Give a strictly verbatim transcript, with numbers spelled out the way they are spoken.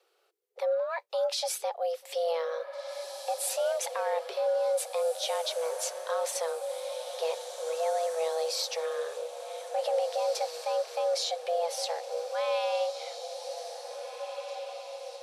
The more anxious that we feel, it seems our opinions and judgments also get really, really strong. We can begin to think things should be a certain way,